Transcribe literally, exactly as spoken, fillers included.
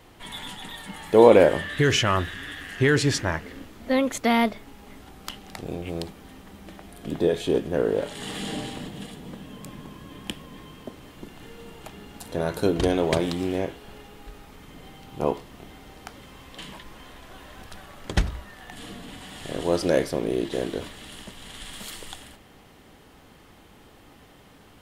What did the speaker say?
Throw it at him. Here, Sean. Here's your snack. Thanks, Dad. Mm-hmm. Eat that shit and hurry up. Can I cook dinner while you eating that? Nope. And what's next on the agenda?